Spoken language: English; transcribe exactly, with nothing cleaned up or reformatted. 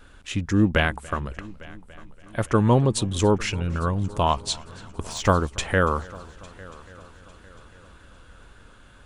She drew back from it. After a moment's absorption in her own thoughts, with a start of terror,